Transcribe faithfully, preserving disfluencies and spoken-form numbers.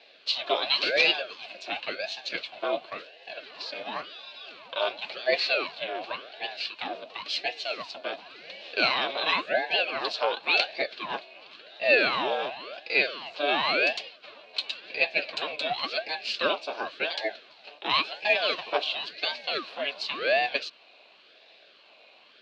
you got an extra attack and potential Velcro, so on. Um, you can also, you know, when you actually down the back, stretch it a little bit. Yeah, I'm really on top of it. Yeah, it's, uh, if it can do as a good starter, I think. Uh, if you have any questions, please feel free to, uh,